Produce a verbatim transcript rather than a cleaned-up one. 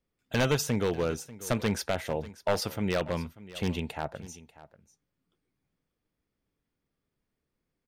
Another single was Something Special, also from the album Changing Cabins.